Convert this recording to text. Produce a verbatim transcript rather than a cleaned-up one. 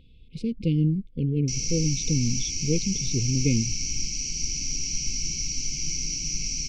I sat down on one of the fallen stones, waiting to see him again.